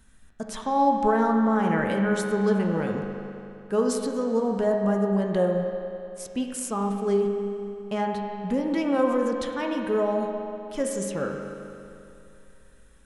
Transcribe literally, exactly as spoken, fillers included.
A tall brown miner enters the living room, goes to the little bed by the window, speaks softly, and, bending over the tiny girl, kisses her.